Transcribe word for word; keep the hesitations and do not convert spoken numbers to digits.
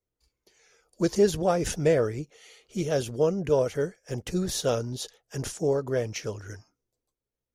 With his wife Mary, he has one daughter and two sons and four grandchildren.